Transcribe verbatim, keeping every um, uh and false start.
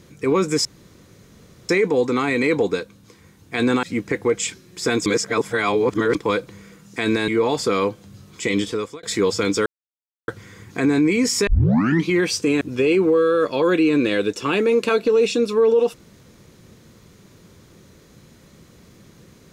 it was disabled and I enabled it. And then you pick which sensor with input, and then you also change it to the flex fuel sensor. And then these sensors here stand, they were already in there. The timing calculations were a little